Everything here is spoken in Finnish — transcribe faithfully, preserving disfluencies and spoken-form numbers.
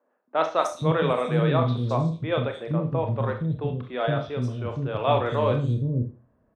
Tässä Gorilla Radion jaksossa biotekniikan tohtori, tutkija ja sijoitusjohtaja Lauri Roith